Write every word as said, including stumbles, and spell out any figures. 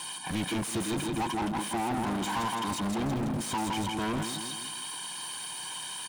Have you considered what will befall those half dozen women soldiers' births?